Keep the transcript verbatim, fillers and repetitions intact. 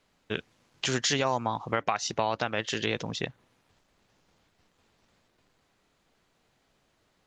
就是制药吗？后边靶细胞、蛋白质这些东西。